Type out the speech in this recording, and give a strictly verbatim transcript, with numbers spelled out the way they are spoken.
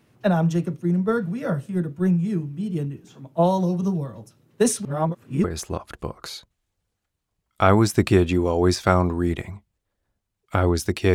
And I'm Jacob Friedenberg. We are here to bring you media news from all over the world. This week, I'm you always loved books. I was the kid you always found reading. I was the kid